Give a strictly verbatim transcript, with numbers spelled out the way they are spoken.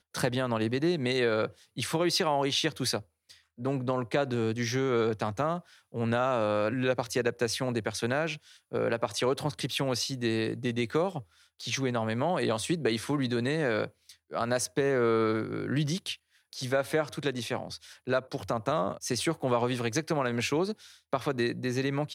très bien dans les B D, mais euh, il faut réussir à enrichir tout ça. Donc, dans le cas de, du jeu Tintin, on a euh, la partie adaptation des personnages, euh, la partie retranscription aussi des, des décors qui joue énormément. Et ensuite, bah, il faut lui donner euh, un aspect euh, ludique qui va faire toute la différence. Là, pour Tintin, c'est sûr qu'on va revivre exactement la même chose. Parfois, des, des éléments qui